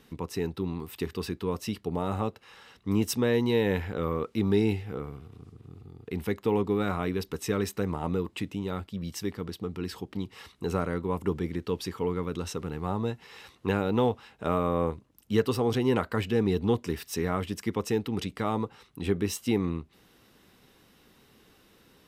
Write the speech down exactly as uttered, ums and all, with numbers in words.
pacientům v těchto situacích pomáhat. Nicméně i my, infektologové, H I V specialisté, máme určitý nějaký výcvik, aby jsme byli schopni zareagovat v době, kdy toho psychologa vedle sebe nemáme. No, je to samozřejmě na každém jednotlivci. Já vždycky pacientům říkám, že by s tím